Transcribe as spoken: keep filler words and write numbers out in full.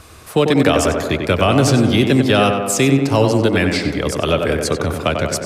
Vor dem Gazakrieg, da waren es in jedem Jahr Zehntausende Menschen, die aus aller Welt zur Karfreitags